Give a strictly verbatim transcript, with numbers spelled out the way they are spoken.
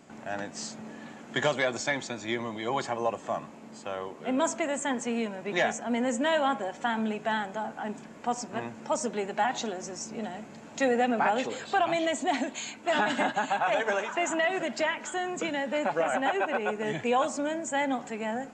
And it's because we have the same sense of humour, we always have a lot of fun. So it must be the sense of humour, because yeah. I mean, there's no other family band. I, I'm possibly mm. possibly the Bachelors, is you know, two of them are brothers. But I mean, there's no, I mean, there's no the Jacksons. You know, there's, there's nobody. The, the Osmonds, they're not together.